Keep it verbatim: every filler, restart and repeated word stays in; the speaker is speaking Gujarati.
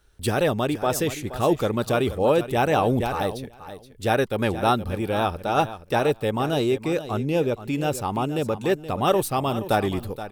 જ્યારે અમારી પાસે શિખાઉ કર્મચારી હોય ત્યારે આવું થાય છે. જ્યારે તમે ઉડાન ભરી રહ્યા હતા ત્યારે તેમાંના એકે અન્ય વ્યક્તિના સામાનને બદલે તમારો સામાન ઉતારી લીધો.